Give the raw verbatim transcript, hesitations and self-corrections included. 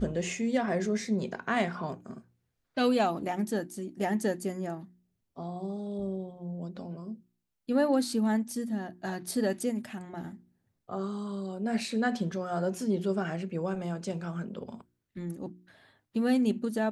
纯的需要，还是说是你的爱好呢？都有，两者之两者兼有。哦，我懂了。因为我喜欢吃的呃吃的健康嘛。哦，那是那挺重要的，自己做饭还是比外面要健康很多。嗯，我因为你不知道